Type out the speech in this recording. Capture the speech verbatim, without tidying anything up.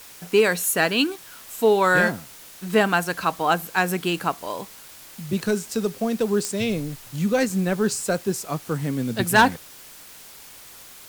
they are setting for yeah. them as a couple, as as a gay couple. Because to the point that we're saying, you guys never set this up for him in the beginning. Exactly.